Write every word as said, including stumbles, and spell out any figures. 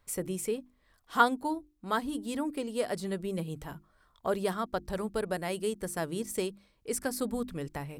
صدی سے ہانکو ماہی گیروں کے لیے اجنبی نہیں تھا اور یہاں پتھروں پر بنائی گئی تصاویر سے اس کا ثبوت ملتا ہے۔